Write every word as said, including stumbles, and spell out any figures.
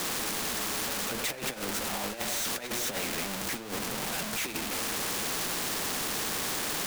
Potatoes are less space-saving, durable and cheap.